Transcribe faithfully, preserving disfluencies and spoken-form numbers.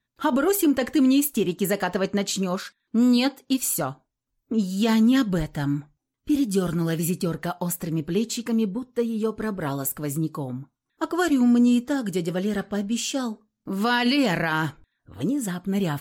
А бросим, так ты мне истерики закатывать начнешь. Нет, и все». «Я не об этом», – передернула визитерка острыми плечиками, будто ее пробрало сквозняком. «Аквариум мне и так дядя Валера пообещал». «Валера!» – внезапно рявкнул